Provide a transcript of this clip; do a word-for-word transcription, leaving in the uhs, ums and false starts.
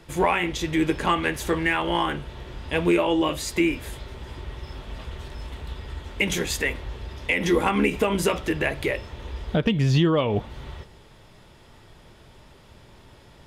Ryan should do the comments from now on, and we all love Steve. Interesting. Andrew, how many thumbs up did that get? I think zero.